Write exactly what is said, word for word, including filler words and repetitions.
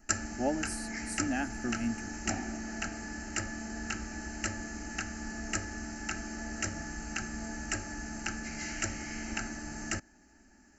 Wallace soon after injured.